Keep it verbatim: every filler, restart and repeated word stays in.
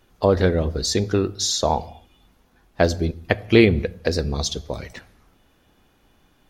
Author of a single song, has been acclaimed as a master poet.